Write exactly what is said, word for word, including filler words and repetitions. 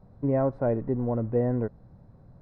the outside it didn't want to bend, or